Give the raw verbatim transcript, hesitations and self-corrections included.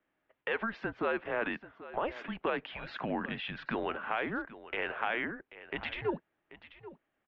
Ever since I've had it, my sleep I Q score is just going higher and higher. And did you know? And did you know?